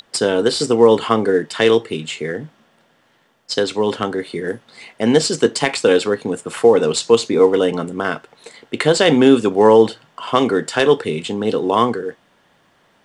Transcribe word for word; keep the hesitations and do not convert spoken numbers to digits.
So this is the World Hunger title page here. It says World Hunger here. And this is the text that I was working with before that was supposed to be overlaying on the map. Because I moved the World Hunger title page and made it longer,